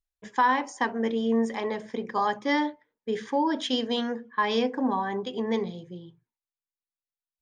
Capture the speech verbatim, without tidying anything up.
five submarines and a frigate before achieving higher command in the Navy.